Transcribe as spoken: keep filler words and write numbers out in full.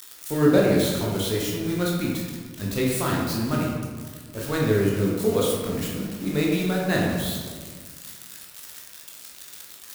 For rebellious conversation we must beat, and take fines and money, that when there is no cause for punishment we may be magnanimous.